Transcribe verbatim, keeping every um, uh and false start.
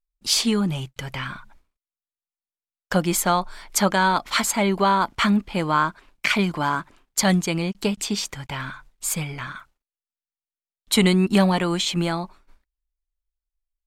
시온에 있도다. 거기서 저가 화살과 방패와 칼과 전쟁을 깨치시도다. 셀라. 주는 영화로우시며